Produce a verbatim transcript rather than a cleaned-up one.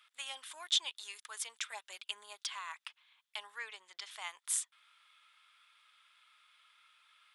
The unfortunate youth was intrepid in the attack and rude in the defense.